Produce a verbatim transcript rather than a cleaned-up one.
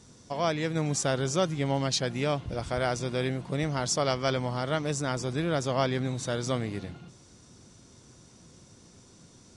آقا علی ابن موسی رضا دیگه ما مشهدی‌ها بالاخره عزاداری میکنیم، هر سال اول محرم اذن عزاداری رو از آقا علی ابن موسی رضا میگیریم.